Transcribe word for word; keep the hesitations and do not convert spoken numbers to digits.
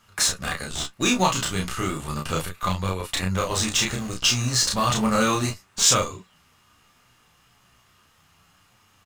Snackers. We wanted to improve on the perfect combo of tender Aussie chicken with cheese, tomato and aioli, so